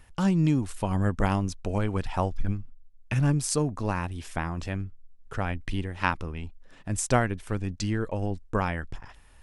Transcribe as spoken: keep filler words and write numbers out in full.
I knew Farmer Brown's boy would help him, and I'm so glad he found him," cried Peter happily, and started for the dear Old Briar-patch.